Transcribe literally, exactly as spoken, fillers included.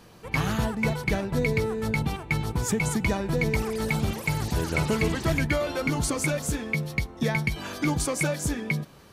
All the hot gal them, sexy gal them. I love it when the girl them look so sexy. Yeah, look so sexy.